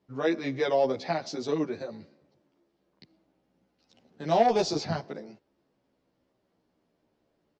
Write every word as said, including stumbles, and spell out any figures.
and rightly get all the taxes owed to him. And all this is happening.